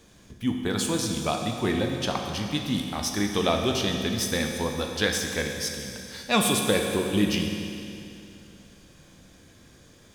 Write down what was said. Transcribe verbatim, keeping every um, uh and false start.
più persuasiva di quella di ChatGPT, ha scritto la docente di Stanford Jessica Riskin. È un sospetto legittimo.